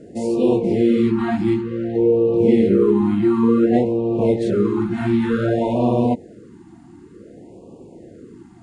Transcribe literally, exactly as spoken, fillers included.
धीमहि धियो यो न प्रचोदयात्।